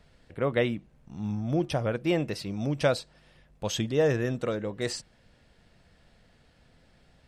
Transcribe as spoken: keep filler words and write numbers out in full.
Creo que hay muchas vertientes y muchas posibilidades dentro de lo que es